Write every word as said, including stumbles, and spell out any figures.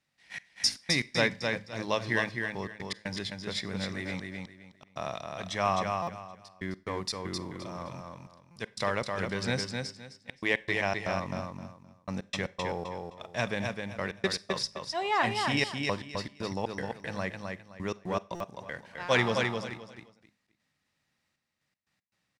It's funny, 'cause I, I, I love hearing people transition, especially when they're leaving, leaving uh, a job to go to um, their startup, their business. business. We actually had um, um, on the show, uh, Evan, Evan started Tipsels. Oh yeah, and yeah. he, he, he, he, he's a lawyer and like, and like really well lawyer, but he wasn't. But he wasn't.